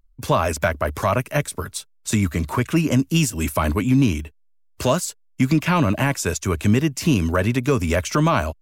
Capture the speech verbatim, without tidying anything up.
Ply is backed by product experts, so you can quickly and easily find what you need. Plus, you can count on access to a committed team ready to go the extra mile